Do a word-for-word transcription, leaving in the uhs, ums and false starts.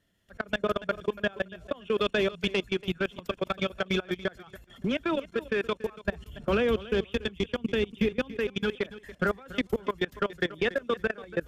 karnego Robert Gumny, ale nie zdążył do tej odbitej piłki. Zresztą to podanie od Kamila Jusiaka nie było zbyt dokładne. Kolejusz w siedemdziesiątej dziewiątej minucie prowadzi Głogowiec Chrobry jeden do zera. Jest